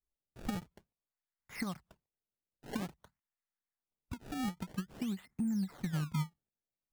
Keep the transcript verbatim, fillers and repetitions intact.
Черт. Черт. Почему ты приходишь именно сегодня?